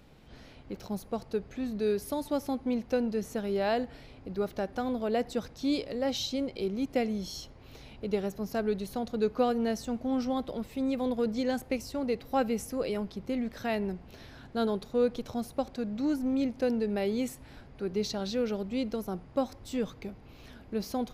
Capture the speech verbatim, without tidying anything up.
Ils transportent plus de cent soixante mille tonnes de céréales et doivent atteindre la Turquie, la Chine et l'Italie. Et des responsables du Centre de coordination conjointe ont fini vendredi l'inspection des trois vaisseaux ayant quitté l'Ukraine. L'un d'entre eux, qui transporte douze mille tonnes de maïs, doit décharger aujourd'hui dans un port turc. Le centre